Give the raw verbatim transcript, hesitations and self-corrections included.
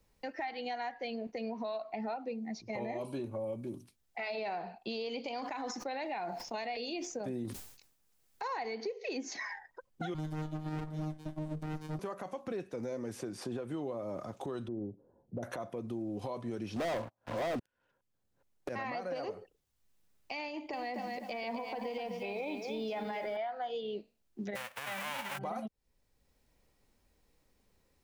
O carinha lá tem, tem o Ro... é Robin? Acho que é, né? Robin, Robin. Aí, ó. E ele tem um carro super legal. Fora isso... Sim. Olha, é difícil. E o... Tem uma capa preta, né? Mas você já viu a, a cor do, da capa do Robin original? Era ah, amarela. Pelo... É, então, então é, é, a roupa dele é verde e amarela e... verde.